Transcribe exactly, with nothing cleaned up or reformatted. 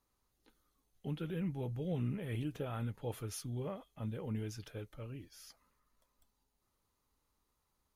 Unter den Bourbonen erhielt er eine Professur an der Universität Paris.